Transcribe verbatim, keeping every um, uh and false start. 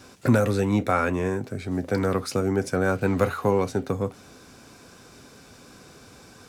narození Páně, takže my ten rok slavíme celý a ten vrchol vlastně toho